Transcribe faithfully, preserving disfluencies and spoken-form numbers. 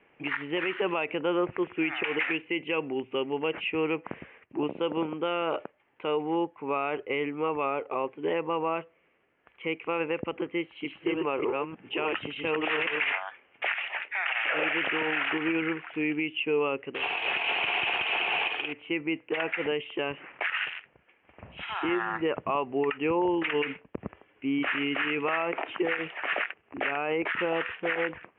Biz size bekle arkada nasıl su içiyor onu göstereceğim. Buzdolabımı açıyorum. Buzdolabımda tavuk var, elma var, altında elma var, kek var ve patates çipsim var. Oram cam şişe alıyorum. Böyle dolduruyorum, suyumu içiyorum arkadaşlar. İçim bitti arkadaşlar. Şimdi abone olun. Videoyu açın. Like atın.